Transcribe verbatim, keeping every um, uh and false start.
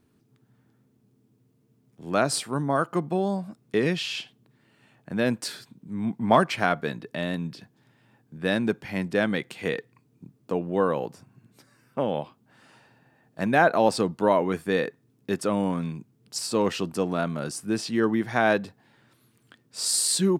less remarkable-ish. And then t- March happened, and then the pandemic hit the world. Oh, and that also brought with it its own social dilemmas. This year we've had super